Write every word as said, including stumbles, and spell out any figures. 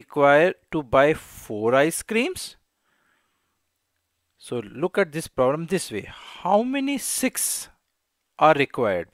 require to buy four ice creams? So look at this problem this way. How many six are required?